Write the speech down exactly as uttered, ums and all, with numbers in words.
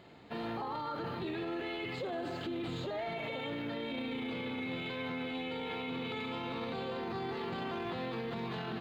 All the beauty just keeps shaking me.